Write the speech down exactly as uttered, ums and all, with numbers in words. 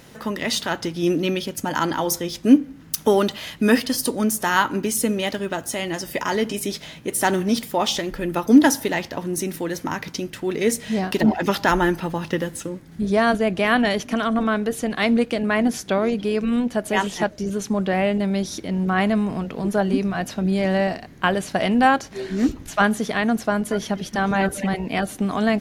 Kongressstrategie, nehme ich jetzt mal an, ausrichten. Und möchtest du uns da ein bisschen mehr darüber erzählen? Also für alle, die sich jetzt da noch nicht vorstellen können, warum das vielleicht auch ein sinnvolles Marketing-Tool ist, ja. Genau, einfach da mal ein paar Worte dazu. Ja, sehr gerne. Ich kann auch noch mal ein bisschen Einblicke in meine Story geben. Tatsächlich ja. hat dieses Modell nämlich in meinem und unser Leben als Familie alles verändert. Mhm. zwanzig einundzwanzig habe ich damals meinen ersten Online-